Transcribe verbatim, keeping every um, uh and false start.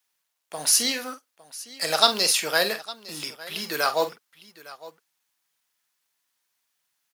Pensive, elle ramenait sur elle les plis de la robe.